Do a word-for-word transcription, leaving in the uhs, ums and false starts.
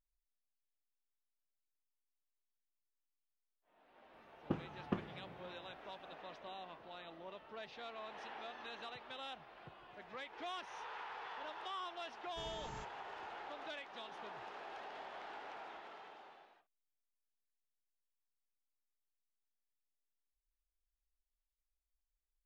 Rangers picking up where they left off in the first half, applying a lot of pressure on St Mirren. There's Alec Miller. It's a great cross and a marvellous goal from Derek Johnston.